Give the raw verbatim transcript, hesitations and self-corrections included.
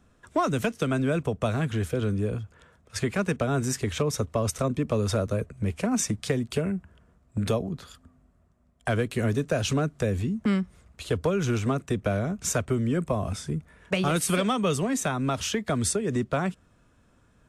Moi, de fait, c'est un manuel pour parents que j'ai fait, Geneviève. Parce que quand tes parents disent quelque chose, ça te passe trente pieds par-dessus la tête. Mais quand c'est quelqu'un d'autre, avec un détachement de ta vie, mm. puis qu'il n'y a pas le jugement de tes parents, ça peut mieux passer. Ben, en as-tu vraiment besoin? Ça a marché comme ça. Il y a des parents qui